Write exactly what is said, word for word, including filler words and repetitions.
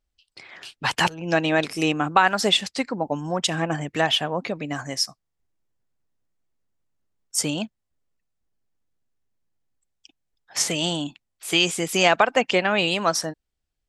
Va a estar lindo a nivel clima. Va, no sé, yo estoy como con muchas ganas de playa. ¿Vos qué opinás de eso? Sí, sí, sí, sí, sí. Aparte es que no vivimos en